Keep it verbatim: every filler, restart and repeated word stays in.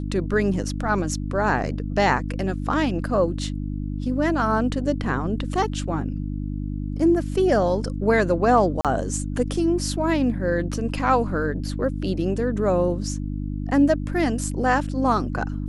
to bring his promised bride back in a fine coach, he went on to the town to fetch one. In the field where the well was, the king's swineherds and cowherds were feeding their droves, and the prince left Lanka